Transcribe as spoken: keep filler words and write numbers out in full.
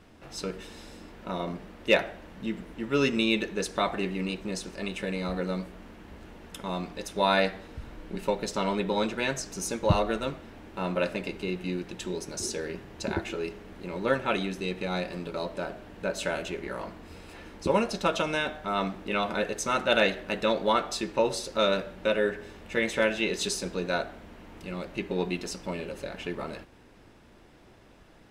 So um, yeah, you, you really need this property of uniqueness with any trading algorithm. Um, it's why we focused on only Bollinger Bands. It's a simple algorithm, um, but I think it gave you the tools necessary to actually you know, learn how to use the A P I and develop that, that strategy of your own. So I wanted to touch on that. Um, you know, I, it's not that I, I don't want to post a better trading strategy, it's just simply that you know, people will be disappointed if they actually run it.